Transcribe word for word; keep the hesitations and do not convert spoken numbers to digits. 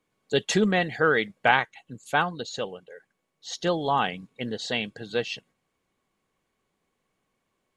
The two men hurried back and found the cylinder, still lying in the same position.